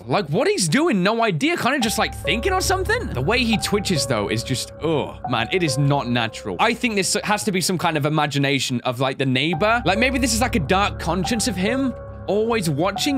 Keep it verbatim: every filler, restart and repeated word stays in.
Like, what he's doing, no idea. Kind of just, like, thinking or something. The way he twitches, though, is just, oh, man, it is not natural. I think this has to be some kind of imagination of, like, the neighbor. Like, maybe this is, like, a dark conscience of him always watching